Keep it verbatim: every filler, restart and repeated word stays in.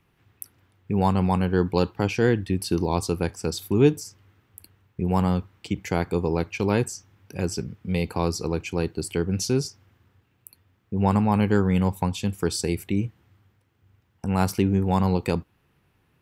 We want to monitor blood pressure due to loss of excess fluids. We want to keep track of electrolytes as it may cause electrolyte disturbances. We want to monitor renal function for safety. And lastly, we want to look at